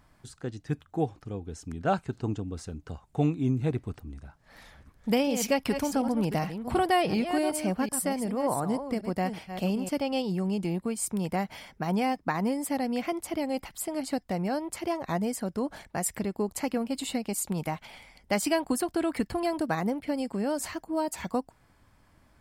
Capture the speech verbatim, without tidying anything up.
뉴스까지 듣고 돌아오겠습니다. 교통정보센터 공인혜 리포터입니다. 네, 이 시각 교통정보입니다. 코로나십구의 재확산으로 어느 때보다 개인 차량의 이용이 늘고 있습니다. 만약 많은 사람이 한 차량을 탑승하셨다면 차량 안에서도 마스크를 꼭 착용해 주셔야겠습니다. 낮 시간 고속도로 교통량도 많은 편이고요. 사고와 작업